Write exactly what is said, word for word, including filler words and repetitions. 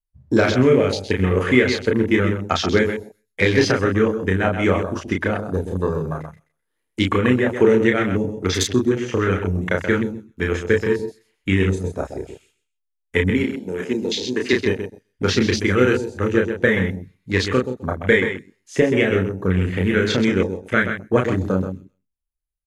Las nuevas tecnologías permitieron, a su vez, el desarrollo de la bioacústica del fondo del mar, y con ella fueron llegando los estudios sobre la comunicación de los peces y de los cetáceos. En mil novecientos sesenta y siete, los investigadores Roger Payne y Scott McVeigh se aliaron con el ingeniero de sonido Frank Waddington